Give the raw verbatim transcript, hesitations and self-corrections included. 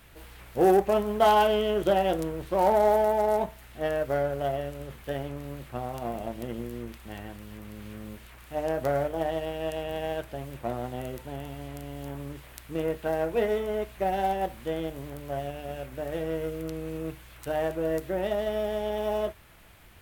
Opened eyes and saw everlasting punishment, everlasting punishment, meet a wicked in that day, sad regret.